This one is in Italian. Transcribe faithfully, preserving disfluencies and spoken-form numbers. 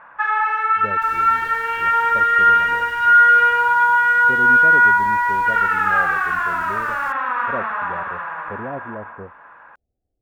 Deathwing, l'aspetto della morte. Per evitare che venisse usato di nuovo contro di loro, Hrothgar e Riazlas